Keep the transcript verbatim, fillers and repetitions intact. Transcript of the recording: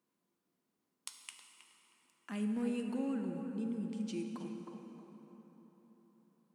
àìmọye góòlù nínú ìdíje kan